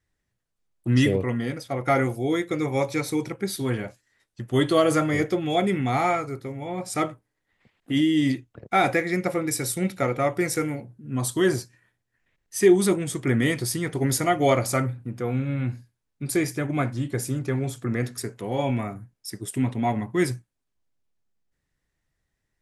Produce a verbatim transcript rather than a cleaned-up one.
Comigo, sim. pelo menos. Falo, cara, eu vou e quando eu volto já sou outra pessoa já. Tipo, oito horas da manhã eu tô mó animado, eu tô mó, sabe? E, ah, até que a gente tá falando desse assunto, cara, eu tava pensando em umas coisas. Você usa algum suplemento, assim? Eu tô começando agora, sabe? Então, não sei se tem alguma dica, assim, tem algum suplemento que você toma? Você costuma tomar alguma coisa?